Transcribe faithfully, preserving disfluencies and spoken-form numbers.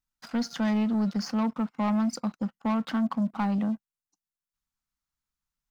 Frustrated with the slow performance of the Fortran compiler.